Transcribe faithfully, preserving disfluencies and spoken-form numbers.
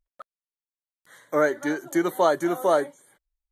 All right, do do the fly, do the fly.